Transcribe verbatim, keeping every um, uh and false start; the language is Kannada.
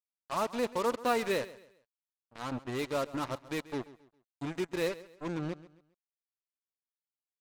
ಆಗ್ಲೇ ಹೊರಡ್ತಾ ಇದೆ. ನಾನ್ ಬೇಗ ಅದನ್ನ ಹತ್ಬೇಕು, ಇಲ್ದಿದ್ರೆ ಒಂದು